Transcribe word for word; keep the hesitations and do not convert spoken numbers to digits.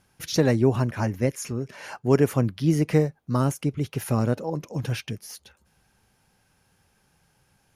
Schriftsteller Johann Karl Wezel wurde von Giesecke maßgeblich gefördert und unterstützt.